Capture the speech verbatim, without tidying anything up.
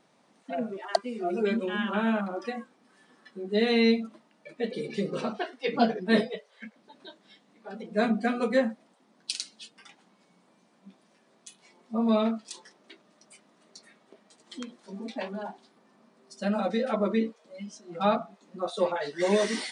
À, ok. Thế cái chỉ chịu đó. Chăm chăm lo kia. Mama. Stand up a bit, up a bit. Up, not so high, lower a bit.